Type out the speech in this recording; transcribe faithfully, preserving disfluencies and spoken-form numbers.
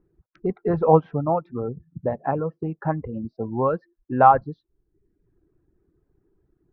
It is also notable that Alofi contains the world's largest